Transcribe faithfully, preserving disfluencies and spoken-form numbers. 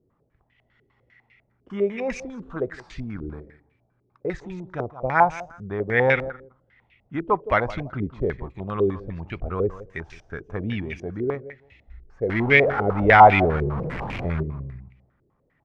Quien es inflexible es incapaz de ver, y esto parece un cliché porque uno lo dice mucho, pero es, es, se, se vive, se vive, se vive a diario en, en,